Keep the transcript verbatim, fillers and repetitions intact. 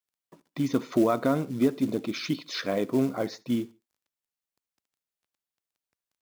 Dieser Vorgang wird in der Geschichtsschreibung als die